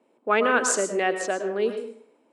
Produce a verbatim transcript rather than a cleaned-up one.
"Why not?" said Ned suddenly.